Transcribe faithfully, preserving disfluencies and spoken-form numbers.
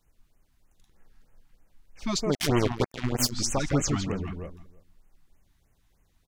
First make sure that the cycles are in row.